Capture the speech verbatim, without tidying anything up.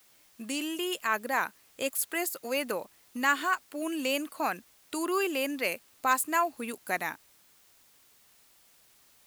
ᱫᱤᱞᱞᱤ-ᱟᱜᱽᱨᱟ expressway ᱫᱚ ᱱᱟᱦᱟᱜ ᱯᱩᱱ ᱞᱮᱱ ᱠᱷᱚᱱ ᱛᱩᱨᱩᱭ ᱞᱮᱱ ᱨᱮ ᱯᱟᱥᱱᱟᱣ ᱦᱩᱭᱩᱜ ᱠᱟᱱᱟ ᱾